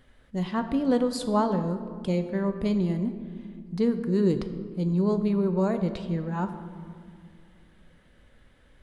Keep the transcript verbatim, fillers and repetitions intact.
The happy little swallow gave her opinion. Do good, and you will be rewarded hereafter.